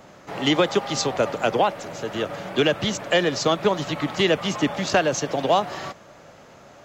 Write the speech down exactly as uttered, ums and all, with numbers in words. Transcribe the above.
Les voitures qui sont à, à droite, c'est-à-dire de la piste, elles, elles sont un peu en difficulté. La piste est plus sale à cet endroit.